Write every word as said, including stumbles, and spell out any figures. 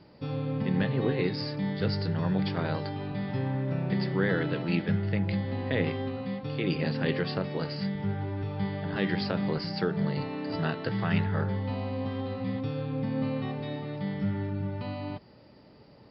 In many ways, just a normal child. It's rare that we even think, hey, Katie has hydrocephalus. And hydrocephalus certainly does not define her.